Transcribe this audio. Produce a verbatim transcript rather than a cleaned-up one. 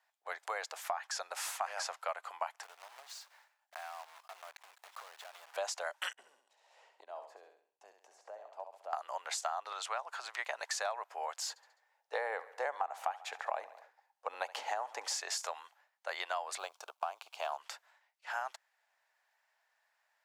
Where, where's the facts? And the facts yeah. have got to come back to the numbers. Um, and I'd encourage any investor, you know, to, to, to stay on top of that and understand it as well. Because if you're getting Excel reports, they're they're manufactured, right? But an accounting system that you know is linked to the bank account can't